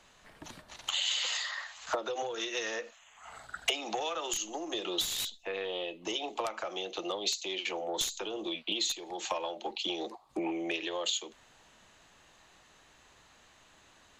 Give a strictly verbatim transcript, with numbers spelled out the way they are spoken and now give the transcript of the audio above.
Adamo, é, embora os números é, de emplacamento não estejam mostrando isso, eu vou falar um pouquinho melhor sobre